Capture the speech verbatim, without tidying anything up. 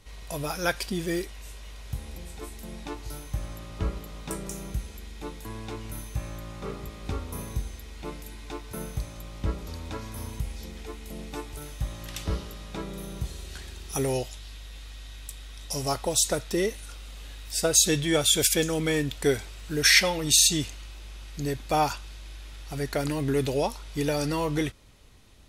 On va l'activer. Alors, on va constater, ça c'est dû à ce phénomène que le champ ici n'est pas avec un angle droit, il a un angle